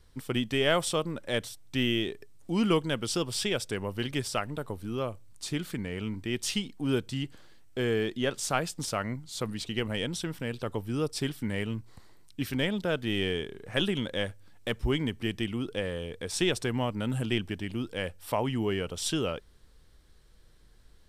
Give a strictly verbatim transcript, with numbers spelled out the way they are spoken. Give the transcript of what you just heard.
Fordi det er jo sådan, at det udelukkende er baseret på seerstemmer, hvilke sange, der går videre til finalen. Det er ti ud af de øh, i alt seksten sange, som vi skal igennem her i anden semifinale, der går videre til finalen. I finalen, der er det øh, halvdelen af, af pointene bliver delt ud af, af seerstemmer, og den anden halvdel bliver delt ud af fagjuryer, der sidder